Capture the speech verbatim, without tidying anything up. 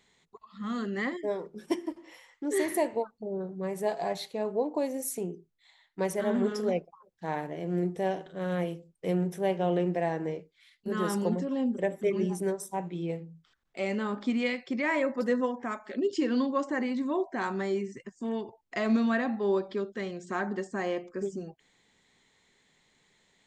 Gohan, né? Não, não sei se é Gohan, mas a- acho que é alguma coisa assim. Mas era muito Aham. legal, cara. É muita. Ai, é muito legal lembrar, né? Meu Não, é Deus, como a muito gente lembro. era feliz, não sabia. É, não, eu queria, queria eu poder voltar, porque, mentira, eu não gostaria de voltar, mas foi, é uma memória boa que eu tenho, sabe, dessa época, assim.